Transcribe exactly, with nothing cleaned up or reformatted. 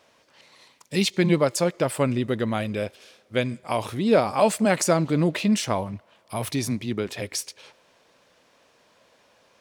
Ich bin überzeugt davon, liebe Gemeinde, wenn auch wir aufmerksam genug hinschauen auf diesen Bibeltext,